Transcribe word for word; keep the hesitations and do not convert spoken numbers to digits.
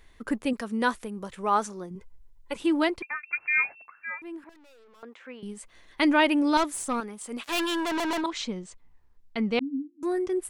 could think of nothing but Rosalind, that he went to carving her name on trees, and writing love sonnets and hanging them in the bushes, and there Rosalind instead